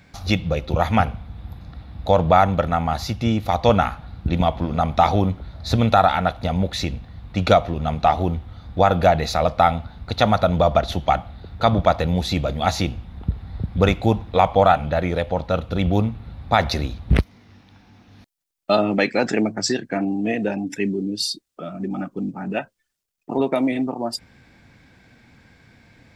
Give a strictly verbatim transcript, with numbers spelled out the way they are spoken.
Masjid Baitur Rahman. Korban bernama Siti Fatona, lima puluh enam tahun, sementara anaknya Muksin, tiga puluh enam tahun, warga Desa Letang, Kecamatan Babat Supat, Kabupaten Musi Banyu Asin. Berikut laporan dari reporter Tribun, Fajri. Uh, baiklah, terima kasih rekan Me dan Tribun News uh, dimanapun berada. Perlu kami informasi.